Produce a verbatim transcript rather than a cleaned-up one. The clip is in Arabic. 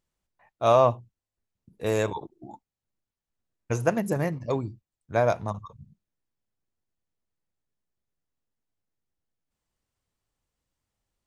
اه. آه، بس ده من زمان قوي. لا لا ما.